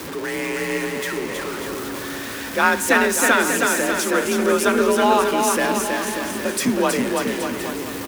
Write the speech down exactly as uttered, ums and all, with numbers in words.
Grand tour. God sent his son, he said, to redeem those under the law, he said, but to what end?